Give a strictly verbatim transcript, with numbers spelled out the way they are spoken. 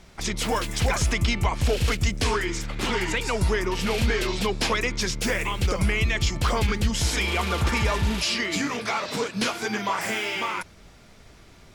She twerk, got sticky by four fifty-threes. Please, ain't no riddles, no middles, no credit, just daddy. I'm the man that you come and you see. I'm the P L U G. You don't gotta put nothing in my hand.